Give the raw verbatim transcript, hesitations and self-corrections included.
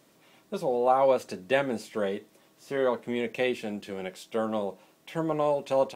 This will allow us to demonstrate serial communication to an external terminal, teletype